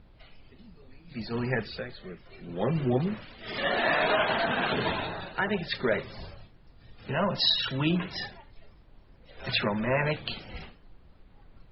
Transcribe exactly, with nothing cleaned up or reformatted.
He's only had sex with one woman? I think it's great. You know, it's sweet. It's romantic.